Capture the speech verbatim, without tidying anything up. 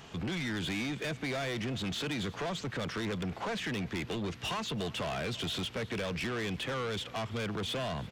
With New Year's Eve, F B I agents in cities across the country have been questioning people with possible ties to suspected Algerian terrorist Ahmed Rassam.